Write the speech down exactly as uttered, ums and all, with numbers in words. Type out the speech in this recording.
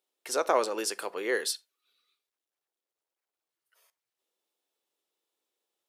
Because I thought it was at least a couple years.